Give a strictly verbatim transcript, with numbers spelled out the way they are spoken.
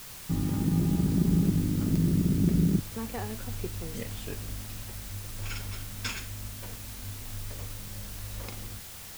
Can I get her a coffee, please? Yeah, sure.